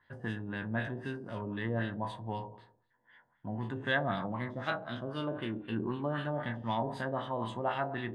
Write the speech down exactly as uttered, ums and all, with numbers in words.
الماتريسز أو اللي هي المواصفات، ما كنتش فاهمها وما كانش حد أنا مش عايز أقول لك ال الأونلاين ده ما كانش معروف ساعتها خالص ولا حد بي